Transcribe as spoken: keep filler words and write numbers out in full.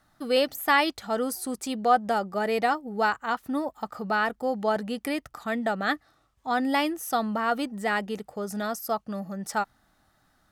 वेबसाइटहरू सूचीबद्ध गरेर वा आफ्नो अखबारको वर्गीकृत खण्डमा अनलाइन सम्भावित जागिर खोज्न सक्नुहुन्छ।